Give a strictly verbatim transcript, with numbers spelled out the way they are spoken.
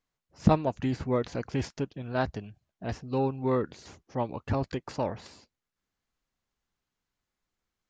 Some of these words existed in Latin as loan words from a Celtic source.